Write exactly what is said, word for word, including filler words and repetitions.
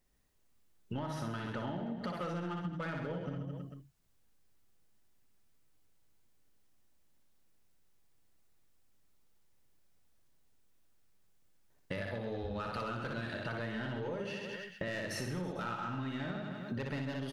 Nossa, mas então tá fazendo uma campanha boa, né? É, o Atalanta ganha- tá ganhando hoje. É, você viu, a- amanhã, dependendo